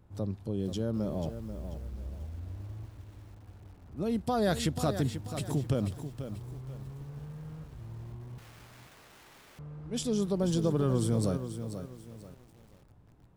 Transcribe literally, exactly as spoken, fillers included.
Tam pojedziemy, o. No i pan jak się pcha tym pikupem. Myślę, że to będzie dobre rozwiązanie.